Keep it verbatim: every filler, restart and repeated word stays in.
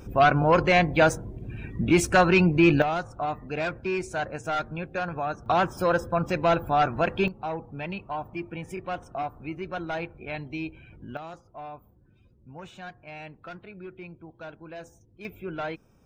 For more than just discovering the laws of gravity, Sir Isaac Newton was also responsible for working out many of the principles of visible light and the laws of motion and contributing to calculus, if you like.